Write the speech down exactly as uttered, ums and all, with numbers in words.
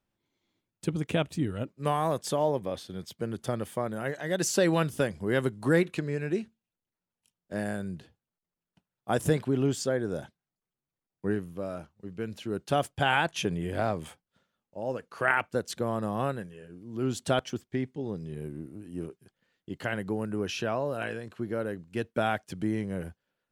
Tip of the cap to you, right? No, it's all of us, and it's been a ton of fun. And I, I got to say one thing. We have a great community, and I think we lose sight of that. We've uh, we've been through a tough patch, and you have all the crap that's gone on, and you lose touch with people, and you you you kind of go into a shell. And I think we got to get back to being a